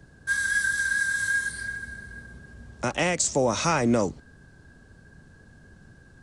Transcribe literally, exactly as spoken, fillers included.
I asked for a high note.